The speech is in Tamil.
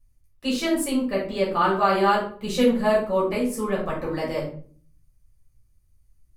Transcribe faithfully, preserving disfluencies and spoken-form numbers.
கிஷன் சிங் கட்டிய கால்வாயால் கிஷன்கர் கோட்டை சூழப்பட்டுள்ளது.